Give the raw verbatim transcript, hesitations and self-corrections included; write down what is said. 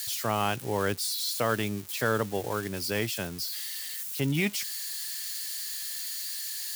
restaurant or it's starting charitable organizations. Can you